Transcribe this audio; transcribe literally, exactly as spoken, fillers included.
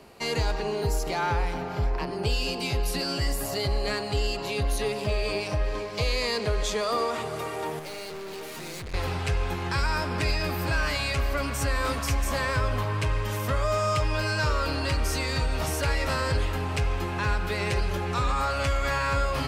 Up in the sky, I need you to listen, I need you to hear, and don't show anything. I've been flying from town to town, from London to Taiwan. I've been all around